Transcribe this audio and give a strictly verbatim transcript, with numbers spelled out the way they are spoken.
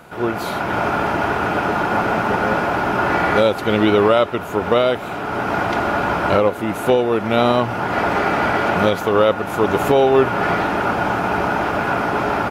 That's going to be the rapid for back. That'll feed forward now. And that's the rapid for the forward.